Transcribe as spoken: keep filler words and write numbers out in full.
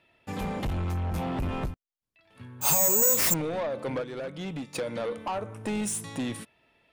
Halo semua, kembali lagi di channel Artis T V.